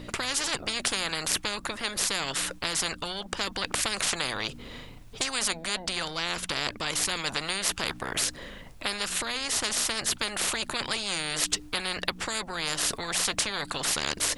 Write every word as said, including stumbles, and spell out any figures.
President Buchanan spoke of himself as an old public functionary. He was a good deal laughed at by some of the newspapers, and the phrase has since been frequently used in an opprobrious or satirical sense.